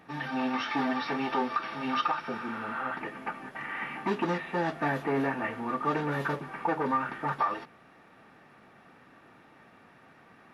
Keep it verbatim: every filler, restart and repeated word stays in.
miinuskymmenessä miinus kaksikymmentä astetta. Liikenne sääpääteillä lähivuorokauden aika koko maassa paljon.